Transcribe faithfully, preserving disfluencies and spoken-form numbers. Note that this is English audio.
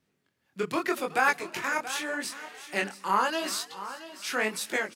The book of Habakkuk captures an honest, transparent,